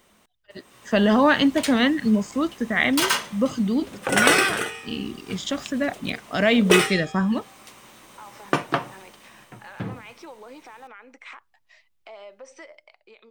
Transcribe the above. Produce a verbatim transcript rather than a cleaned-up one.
فاللي هو انت كمان المفروض تتعامل بحدود مع الشخص ده، يعني قرايبه كده، فاهمة؟ اه فاهمك فاهمك. انا معاكي والله فعلا عندك حق. آه بس